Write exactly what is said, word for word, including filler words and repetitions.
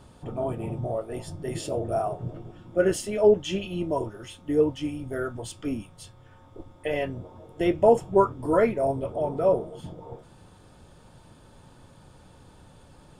annoying anymore. They, they sold out. But it's the old G E motors, the old G E variable speeds. And they both work great on, the, on those.